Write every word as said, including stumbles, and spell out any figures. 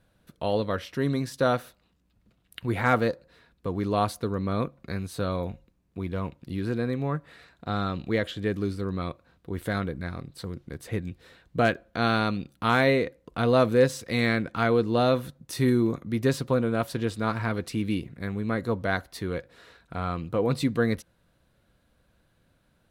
all of our streaming stuff. We have it, but we lost the remote, and so we don't use it anymore. Um, we actually did lose the remote, but we found it now, so it's hidden. But um, I I love this, and I would love to be disciplined enough to just not have a T V, and we might go back to it. Um, but once you bring it,